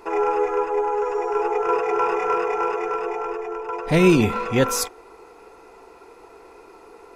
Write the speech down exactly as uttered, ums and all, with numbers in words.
Hey, jetzt